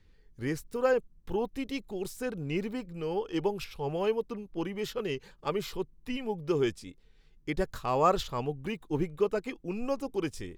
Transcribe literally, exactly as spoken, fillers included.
রেস্তোরাঁয় প্রতিটি কোর্সের নির্বিঘ্ন এবং সময়মতো পরিবেশনে আমি সত্যিই মুগ্ধ হয়েছি। এটা খাওয়ার সামগ্রিক অভিজ্ঞতাকে উন্নত করেছে।